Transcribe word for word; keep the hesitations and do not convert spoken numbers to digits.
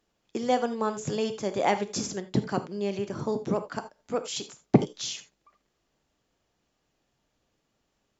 Eleven months later, the advertisement took up nearly the whole broadsheet page.